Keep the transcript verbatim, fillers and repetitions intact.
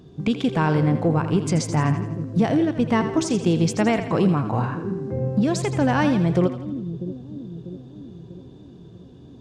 digitaalinen kuva itsestään ja ylläpitää positiivista verkkoimagoa. Jos et ole aiemmin tullut